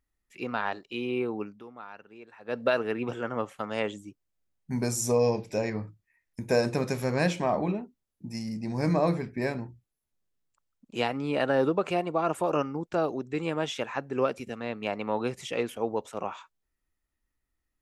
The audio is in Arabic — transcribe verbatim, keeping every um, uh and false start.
إيه مع الإيه والدو مع الري، الحاجات بقى الغريبة اللي أنا ما بفهمهاش دي. بالظبط ايوه. انت انت ما تفهمهاش معقولة؟ دي دي مهمة قوي في البيانو. يعني أنا يا دوبك يعني بعرف أقرأ النوتة والدنيا ماشية لحد دلوقتي تمام، يعني ما واجهتش أي صعوبة بصراحة.